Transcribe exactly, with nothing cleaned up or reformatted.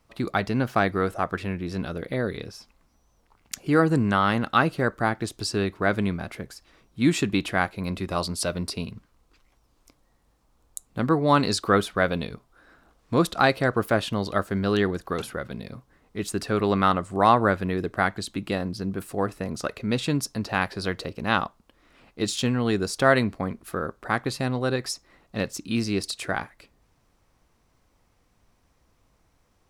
you identify growth opportunities in other areas. Here are the nine eye care practice-specific revenue metrics you should be tracking in two thousand seventeen. Number one is gross revenue. Most eye care professionals are familiar with gross revenue. It's the total amount of raw revenue the practice begins and before things like commissions and taxes are taken out. It's generally the starting point for practice analytics, and it's the easiest to track.